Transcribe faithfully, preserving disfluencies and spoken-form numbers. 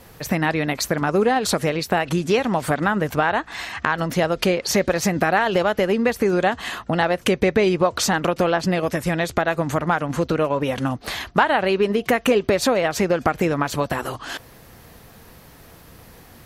Escenario en Extremadura, el socialista Guillermo Fernández Vara ha anunciado que se presentará al debate de investidura una vez que P P y Vox han roto las negociaciones para conformar un futuro gobierno. Vara reivindica que el P S O E ha sido el partido más votado.